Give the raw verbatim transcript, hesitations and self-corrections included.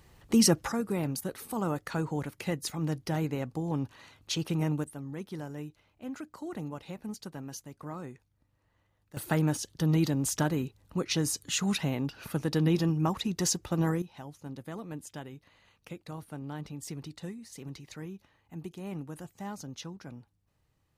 These are programs that follow a cohort of kids from the day they're born, checking in with them regularly and recording what happens to them as they grow. The famous Dunedin Study, which is shorthand for the Dunedin Multidisciplinary Health and Development Study, kicked off in nineteen seventy-two seventy-three and began with a thousand children.